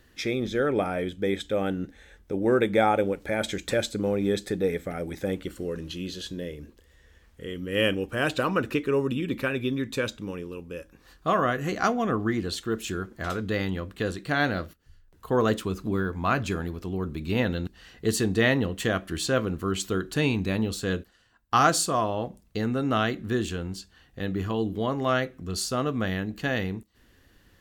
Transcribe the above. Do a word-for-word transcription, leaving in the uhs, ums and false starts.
change their lives based on the Word of God and what Pastor's testimony is today. Father, we thank you for it in Jesus' name. Amen. Well, Pastor, I'm going to kick it over to you to kind of get into your testimony a little bit. All right. Hey, I want to read a scripture out of Daniel because it kind of correlates with where my journey with the Lord began. And it's in Daniel chapter seven, verse thirteen. Daniel said, I saw in the night visions, and behold, one like the Son of Man came